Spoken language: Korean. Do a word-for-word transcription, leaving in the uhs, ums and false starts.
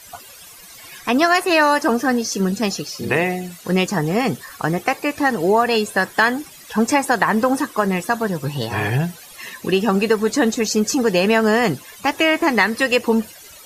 안녕하세요. 정선희 씨, 문천식 씨. 네. 오늘 저는 어느 따뜻한 오월에 있었던 경찰서 난동 사건을 써보려고 해요. 네. 우리 경기도 부천 출신 친구 네 명은 따뜻한 남쪽의 봄